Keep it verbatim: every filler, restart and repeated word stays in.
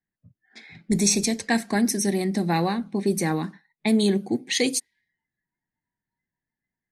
Gdy się ciotka w końcu zorientowała, powiedziała: — Emilku, przyjdź